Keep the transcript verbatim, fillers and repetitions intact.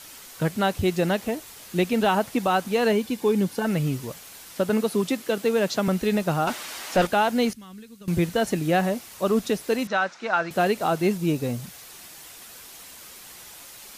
घटना खेदजनक है, लेकिन राहत की बात यह रही कि कोई नुकसान नहीं हुआ। सदन को सूचित करते हुए रक्षा मंत्री ने कहा, सरकार ने इस मामले को गंभीरता से लिया है और उच्च स्तरीय जांच के आधिकारिक आदेश दिए गए हैं।